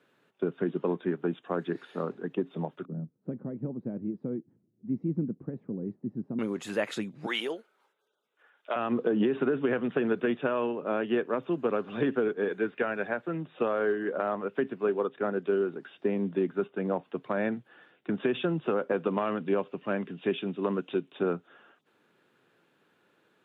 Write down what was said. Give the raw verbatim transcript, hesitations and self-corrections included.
the feasibility of these projects so it gets them off the ground. So, Craig, help us out here. So this isn't a press release. This is something which is actually real? Um, uh, yes, it is. We haven't seen the detail uh, yet, Russell, but I believe it, it is going to happen. So um, effectively what it's going to do is extend the existing off-the-plan concession. So at the moment, the off-the-plan concessions are limited to